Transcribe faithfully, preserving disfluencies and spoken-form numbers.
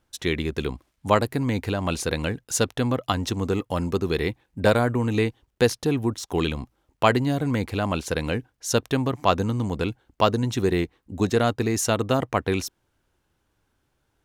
സ്റ്റേഡിയത്തിലും വടക്കൻ മേഖലാ മത്സരങ്ങൾ സെപ്റ്റംബർ അഞ്ച് മുതൽ ഒമ്പത് വരെ ഡെറാഡൂണിലെ പെസ്റ്റൽ വുഡ് സ്കൂളിലും, പടിഞ്ഞാറൻ മേഖലാ മത്സരങ്ങൾ സെപ്റ്റംബർ പതിനൊന്ന് മുതൽ പതിനഞ്ച് വരെ ഗുജറാത്തിലെ സർദാർ പട്ടേൽ